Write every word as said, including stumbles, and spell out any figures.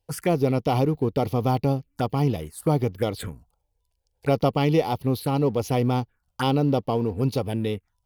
उसका जनताहरूको तर्फबाट तपाईँलाई स्वागत गर्छौँ र तपाईँले आफ्नो सानो बसाइमा आनन्द पाउनुहुन्छ भन्ने